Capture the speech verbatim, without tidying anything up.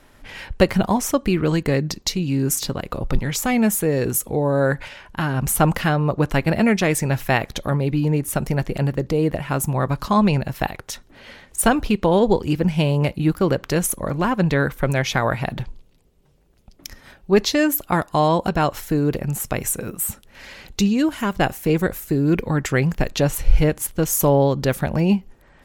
but can also be really good to use to like open your sinuses, or um, some come with like an energizing effect, or maybe you need something at the end of the day that has more of a calming effect. Some people will even hang eucalyptus or lavender from their shower head. Witches are all about food and spices. Do you have that favorite food or drink that just hits the soul differently?